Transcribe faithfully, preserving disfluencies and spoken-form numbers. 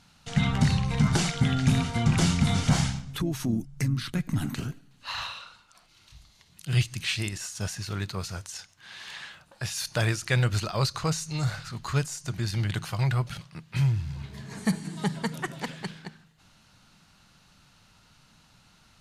Tofu im Speckmantel. Richtig schön, dass ich so da sitze. Ich darf jetzt gerne ein bisschen auskosten, so kurz, bis ich mich wieder gefangen habe.